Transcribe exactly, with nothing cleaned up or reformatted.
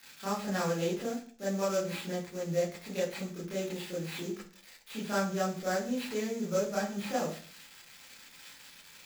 Half an hour later, when Molly Smith went back to get some potatoes for the soup, she found Jan Twardy steering the boat by himself.